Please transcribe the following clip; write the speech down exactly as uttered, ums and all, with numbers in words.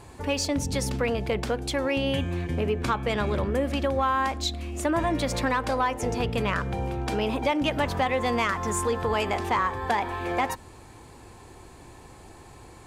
Patients just bring a good book to read, maybe pop in a little movie to watch. Some of them just turn out the lights and take a nap. I mean, it doesn't get much better than that to sleep away that fat, but that's